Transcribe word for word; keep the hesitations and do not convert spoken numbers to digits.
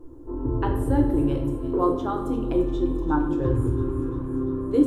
and circling it while chanting ancient mantras.